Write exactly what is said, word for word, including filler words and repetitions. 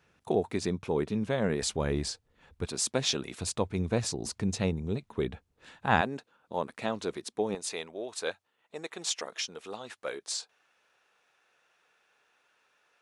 Cork is employed in various ways, but especially for stopping vessels containing liquid, and, on account of its buoyancy in water, in the construction of lifeboats.